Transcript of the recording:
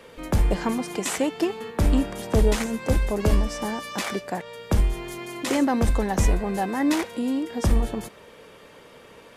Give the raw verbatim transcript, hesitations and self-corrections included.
Dejamos que seque y posteriormente volvemos a aplicar. Bien, vamos con la segunda mano y hacemos un